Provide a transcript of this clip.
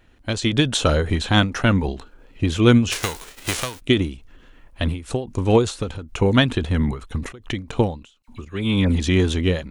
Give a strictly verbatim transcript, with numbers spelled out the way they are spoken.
As he did so, his hand trembled, his limbs shook, he felt giddy, and he thought the voice that had tormented him with conflicting taunts was ringing in his ears again.